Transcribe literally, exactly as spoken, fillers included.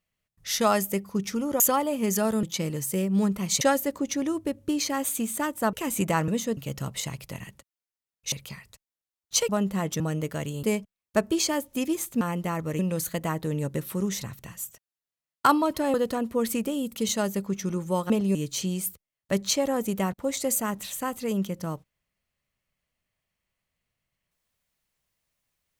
شازده کوچولو را سال هزار و نهصد و چهل و سه منتشر. شازده کوچولو به بیش از سیصد زبان کسی در ترجمه شد کتاب شک دارد. شر کرد. چه زبان ترجماندگاری ده و بیش از دویست من درباره این نسخه در دنیا به فروش رفته است. اما تا خودتان پرسیده اید که شازده کوچولو واقعا میلیونی چیست و چه رازی در پشت سطر سطر این کتاب